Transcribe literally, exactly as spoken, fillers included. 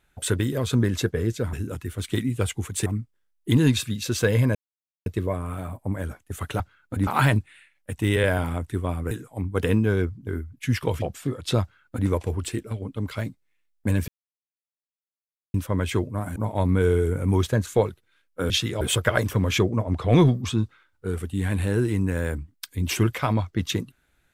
observere og så melde tilbage til ham, og det er forskellige, der skulle fortælle ham. Indledningsvis så sagde han, at det var om, eller det forklarer, og det var han, at det, er, det var vel om, hvordan øh, øh, tyskere opførte sig, når de var på hoteller rundt omkring. Men han fik informationer om øh, modstandsfolk, øh, sågar informationer om kongehuset, øh, fordi han havde en, øh, en sølvkammerbetjent